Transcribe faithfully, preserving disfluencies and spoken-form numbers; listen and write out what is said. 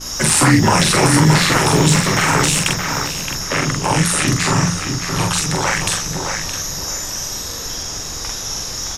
I freed myself from the shackles of the past, and my future looks bright.